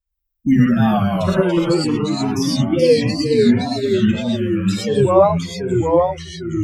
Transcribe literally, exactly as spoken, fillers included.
We are now. Well, well.